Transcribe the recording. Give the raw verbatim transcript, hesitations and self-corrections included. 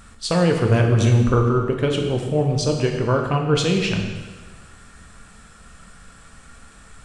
Sorry for that, resumed Perker, because it will form the subject of our conversation.